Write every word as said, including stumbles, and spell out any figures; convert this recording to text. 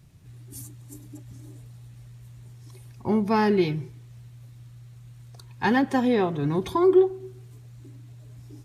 On va aller à l'intérieur de notre angle.